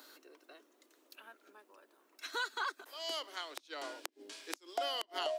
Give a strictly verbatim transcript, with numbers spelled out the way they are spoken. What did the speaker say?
időt be. Hát megoldom. Love house, y'all. It's a love house.